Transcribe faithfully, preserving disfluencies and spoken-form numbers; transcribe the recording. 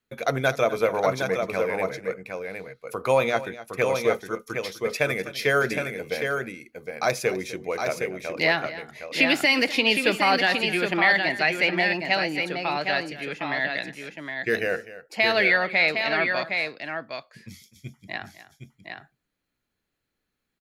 I mean, not that I was ever watching Megyn Kelly anyway, but for going after for Taylor Swift, for attending a charity charity event, I say we should boycott Megyn Kelly. Yeah, she was saying that she needs to apologize to Jewish Americans. I say Megyn Kelly needs to apologize to Jewish Americans. Here, here, Taylor, you're okay. Taylor, you're okay in our books. Yeah, yeah, yeah.